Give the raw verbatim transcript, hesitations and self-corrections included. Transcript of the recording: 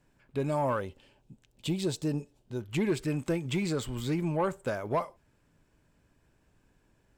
denarii. Jesus didn't, the Judas didn't think Jesus was even worth that. What?